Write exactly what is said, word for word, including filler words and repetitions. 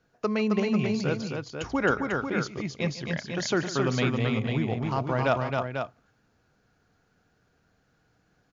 the main the main names. That's, that's, that's Twitter, Twitter, Facebook, Facebook Instagram. Instagram. Just search Just for the main name, and we will pop right up. Right up.